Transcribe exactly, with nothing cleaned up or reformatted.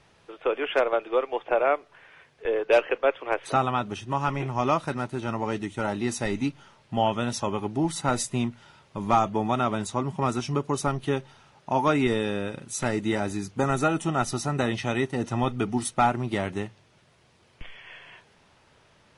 رادیو شنوندگان محترم، در خدمتتون هستم. سلامت باشید. ما همین حالا خدمت جناب آقای دکتر علی سعیدی، معاون سابق بورس هستیم و به عنوان اولین سوال میخوام ازشون بپرسم که آقای سعیدی عزیز، به نظرتون اساساً در این شرایط اعتماد به بورس برمیگرده؟